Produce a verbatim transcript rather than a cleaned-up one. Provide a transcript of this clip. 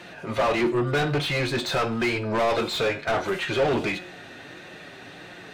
value. Remember to use this term mean rather than saying average, because all of these